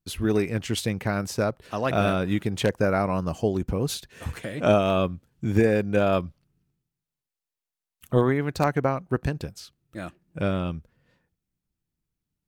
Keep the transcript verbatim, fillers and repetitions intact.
This really interesting concept. I like that. Uh, you can check that out on the Holy Post. Okay. Um, then, um, or we even talk about repentance. Yeah. Um,